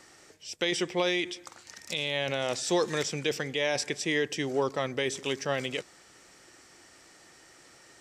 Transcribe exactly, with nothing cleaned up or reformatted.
spacer plate and an assortment of some different gaskets here to work on basically trying to get